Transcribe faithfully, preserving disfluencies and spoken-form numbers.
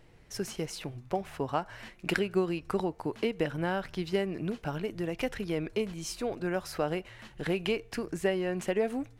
Association Banfora, Grégory, Koroko et Bernard qui viennent nous parler de la quatrième édition de leur soirée Reggae to Zion. Salut à vous!